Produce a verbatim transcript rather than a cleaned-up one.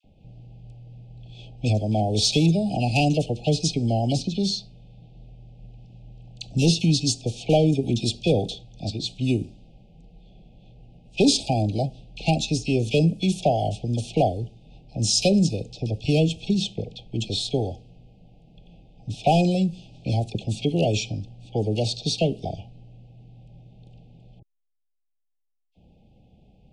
We have a mail receiver and a handler for processing mail messages. This uses the flow that we just built as its view. This handler catches the event we fire from the flow and sends it to the P H P script we just saw. And finally, we have the configuration for the rest of the SOAP layer.